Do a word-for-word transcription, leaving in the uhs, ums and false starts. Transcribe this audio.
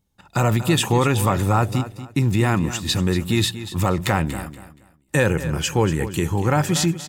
Αραβικές χώρες, Βαγδάτη, Ινδιάνους της Αμερικής, Βαλκάνια. Έρευνα, σχόλια και ηχογράφηση